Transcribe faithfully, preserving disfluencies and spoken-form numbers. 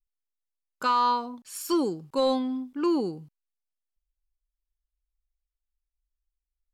高速公路